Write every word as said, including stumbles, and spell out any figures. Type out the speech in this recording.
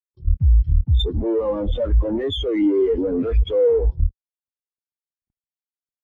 se pudo avanzar con eso y en el resto